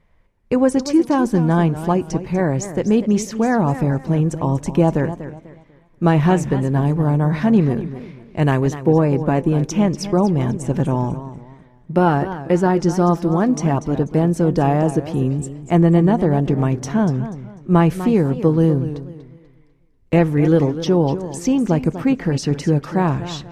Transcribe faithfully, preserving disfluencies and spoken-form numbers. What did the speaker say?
It was a two thousand nine flight to Paris that made me swear off airplanes altogether. My husband and I were on our honeymoon, and I was buoyed by the intense romance of it all. But as I dissolved one tablet of benzodiazepines and then another under my tongue, my fear ballooned. Every little jolt seemed like a precursor to a crash,